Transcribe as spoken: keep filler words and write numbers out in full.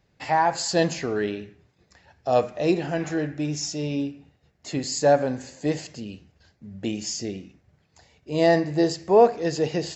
half century of eight hundred B C to seven fifty B C. And this book is a